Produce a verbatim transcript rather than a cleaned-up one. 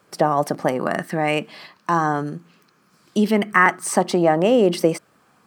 doll to play with, right? Um, even at such a young age, they